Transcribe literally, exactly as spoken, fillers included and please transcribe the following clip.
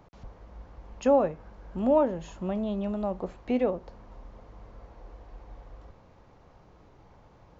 джой можешь мне немного вперед